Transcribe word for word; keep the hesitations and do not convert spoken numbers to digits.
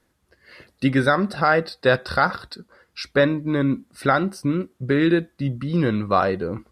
Die Gesamtheit der Tracht spendenden Pflanzen bildet die Bienenweide.